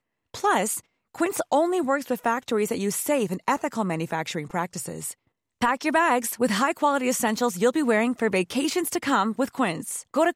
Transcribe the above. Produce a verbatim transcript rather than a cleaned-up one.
Plus, Quince only works with factories that use safe and ethical manufacturing practices. Pack your bags with high-quality essentials you'll be wearing for vacations to come with Quince. Go to